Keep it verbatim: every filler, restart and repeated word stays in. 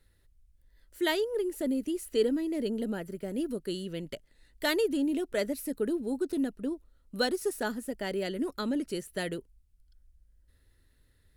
Flying rings అనేది స్థిరమైన రింగ్ల మాదిరిగానే ఒక ఈవెంట్, కానీ దీనిలో ప్రదర్శకుడు ఊగుతున్నప్పుడు వరుస సాహసకార్యాలను అమలు చేస్తాడు.